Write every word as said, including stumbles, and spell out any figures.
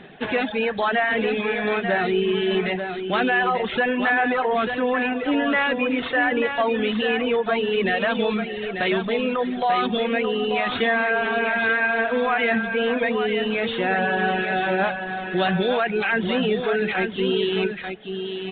في ضلال بعيد وما أرسلنا من رسول إلا بلسان قومه ليبين لهم فيضل الله من يشاء ويهدي من يشاء وهو العزيز الحكيم.